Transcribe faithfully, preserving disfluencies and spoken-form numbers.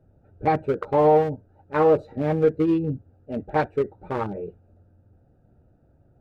Patrick Hall, Alice Hanratty, and Patrick Pye.